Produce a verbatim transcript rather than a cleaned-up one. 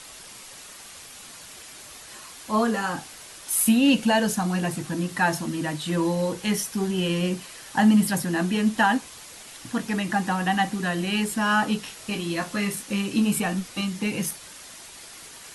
Hola, sí, claro, Samuel, así fue mi caso. Mira, yo estudié administración ambiental porque me encantaba la naturaleza y quería, pues, eh, inicialmente